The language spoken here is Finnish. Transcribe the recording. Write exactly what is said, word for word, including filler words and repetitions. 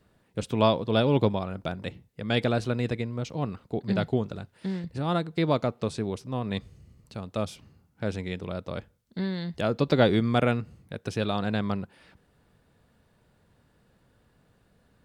jos tulla, tulee ulkomaalainen bändi, ja meikäläisillä niitäkin myös on, ku, mitä mm. kuuntelen, mm. niin se on aina kiva katsoa sivusta, no niin, se on taas, Helsinkiin tulee toi. Mm. Ja totta kai ymmärrän, että siellä on enemmän